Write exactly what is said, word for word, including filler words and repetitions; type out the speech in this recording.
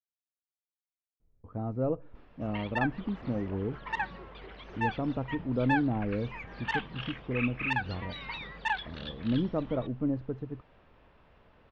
Docházel. V rámci té smlouvy je tam taky udaný nájezd třicet tisíc kilometrů za rok. Není tam teda úplně specifikovaný